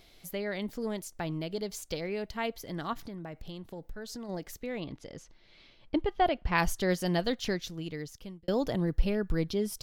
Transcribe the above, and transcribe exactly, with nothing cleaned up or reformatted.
They are influenced by negative stereotypes and often by painful personal experiences. Empathetic pastors and other church leaders can build and repair bridges